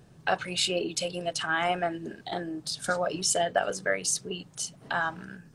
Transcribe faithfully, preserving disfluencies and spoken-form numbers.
appreciate you taking the time and, and for what you said. That was very sweet. Um,